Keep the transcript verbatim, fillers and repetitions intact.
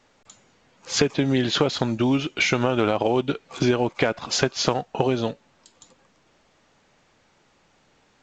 sept mille soixante-douze chemin de la Rôde, zéro quatre, sept cents Oraison